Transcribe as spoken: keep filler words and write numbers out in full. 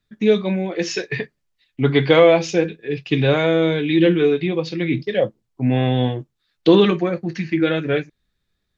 Digo, como ese, lo que acaba de hacer es que le da libre albedrío para hacer lo que quiera. Como todo lo puede justificar a través.